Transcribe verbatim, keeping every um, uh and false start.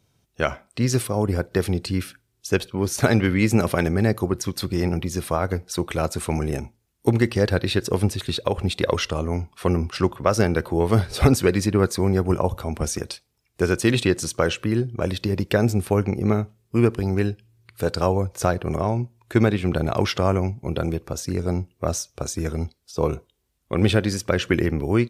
Ja, diese Frau, die hat definitiv Selbstbewusstsein bewiesen, auf eine Männergruppe zuzugehen und diese Frage so klar zu formulieren. Umgekehrt hatte ich jetzt offensichtlich auch nicht die Ausstrahlung von einem Schluck Wasser in der Kurve, sonst wäre die Situation ja wohl auch kaum passiert. Das erzähle ich dir jetzt das Beispiel, weil ich dir die ganzen Folgen immer rüberbringen will. Vertraue Zeit und Raum, kümmere dich um deine Ausstrahlung und dann wird passieren, was passieren soll. Und mich hat dieses Beispiel eben beruhigt.